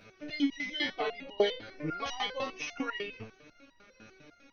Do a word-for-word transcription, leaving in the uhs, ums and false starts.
Yeah, buddy boy, live on screen.